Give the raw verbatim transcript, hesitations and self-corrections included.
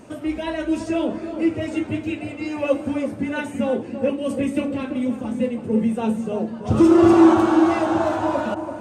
Migalha no chão, e desde pequenininho eu fui inspiração. Eu mostrei seu caminho fazendo improvisação.